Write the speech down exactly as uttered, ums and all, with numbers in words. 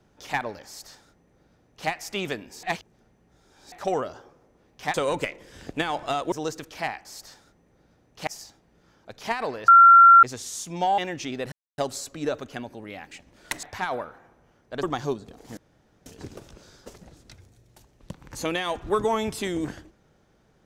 Catalyst. Cat Stevens. Cora. Cat. So, okay. Now, uh, what's the list of cats? Cats. A catalyst is a small energy that helps speed up a chemical reaction. It's power. That is where my hose go. Here. So now we're going to